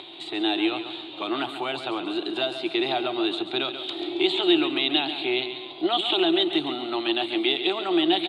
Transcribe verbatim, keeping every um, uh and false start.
escenario con una fuerza, bueno, ya si querés hablamos de eso, pero eso del homenaje no solamente es un homenaje en vida, es un homenaje